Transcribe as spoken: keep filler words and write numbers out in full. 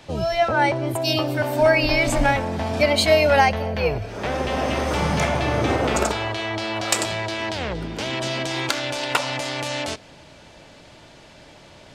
William, I've been skating for four years and I'm going to show you what I can do.